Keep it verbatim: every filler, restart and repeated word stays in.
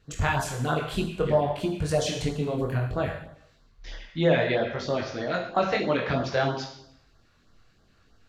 passer, not a keep the ball, keep possession, taking over kind of player. Yeah, yeah, precisely. I, I think what it comes down to